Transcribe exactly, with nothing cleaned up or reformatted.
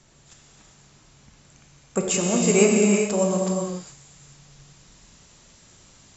почему деревья не тонут?